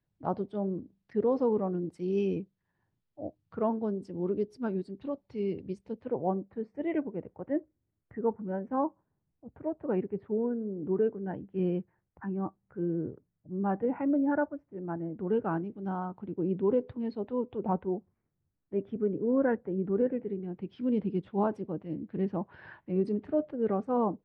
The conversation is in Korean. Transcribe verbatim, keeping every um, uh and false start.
나도 좀 들어서 그러는지 어, 그런 건지 모르겠지만 요즘 트로트, 미스터 트롯 일, 이, 삼을 보게 됐거든? 그거 보면서 어, 트로트가 이렇게 좋은 노래구나. 이게 당연, 그, 엄마들, 할머니, 할아버지들만의 노래가 아니구나. 그리고 이 노래 통해서도 또 나도 내 기분이 우울할 때 이 노래를 들으면 되게 기분이 되게 좋아지거든. 그래서 요즘 트로트 들어서